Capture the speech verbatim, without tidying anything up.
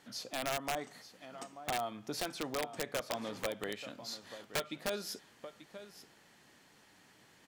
and our mic, um, the sensor will pick up on those vibrations. But because, but because